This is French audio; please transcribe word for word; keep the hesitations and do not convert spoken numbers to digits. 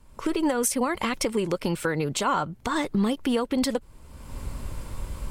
including those who aren't actively looking for a new job, but might be open to the